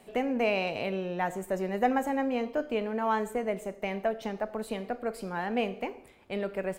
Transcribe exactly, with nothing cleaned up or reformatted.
De el, las estaciones de almacenamiento tiene un avance del setenta a ochenta por ciento aproximadamente en lo que respecta